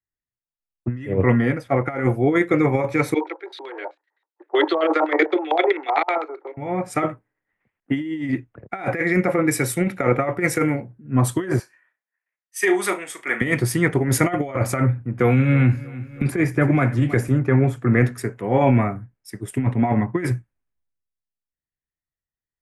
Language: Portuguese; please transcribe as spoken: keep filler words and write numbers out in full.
Comigo, pelo menos, falo: "Cara, eu vou", e quando eu volto já sou outra pessoa já. oito horas da manhã tô mó animado, tô mó, sabe. E ah, até que a gente tá falando desse assunto, cara, eu estava pensando umas coisas. Você usa algum suplemento, assim? Eu tô começando agora, sabe. Então, não sei se tem alguma dica, assim, tem algum suplemento que você toma? Você costuma tomar alguma coisa?